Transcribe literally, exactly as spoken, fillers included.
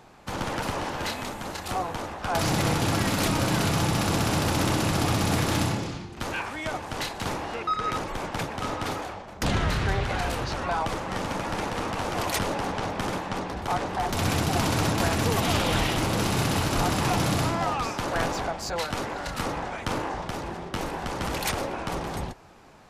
Sewer.